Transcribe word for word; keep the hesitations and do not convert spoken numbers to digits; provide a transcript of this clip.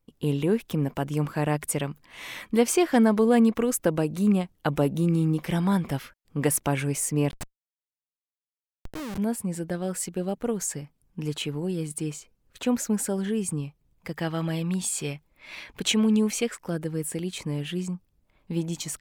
и легким на подъем характером. Для всех она была не просто богиня, а богиней некромантов, госпожой смерти. Нас не задавал себе вопросы: для чего я здесь, в чем смысл жизни, какова моя миссия, почему не у всех складывается личная жизнь. Ведическая